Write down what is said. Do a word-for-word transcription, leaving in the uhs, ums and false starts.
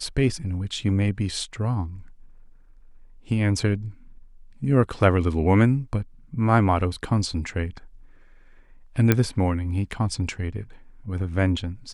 space in which you may be strong." He answered, "You're a clever little woman, but my motto's concentrate." And this morning he concentrated with a vengeance.